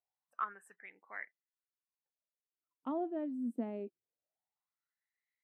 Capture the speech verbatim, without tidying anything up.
on the Supreme Court. All of that is to say,